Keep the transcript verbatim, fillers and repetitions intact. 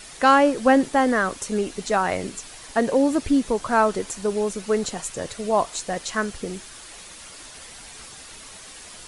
Guy went then out to meet the giant, and all the people crowded to the walls of Winchester to watch their champion.